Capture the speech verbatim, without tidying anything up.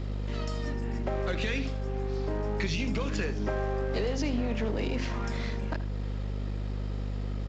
Okay? Because you got it. It is a huge relief.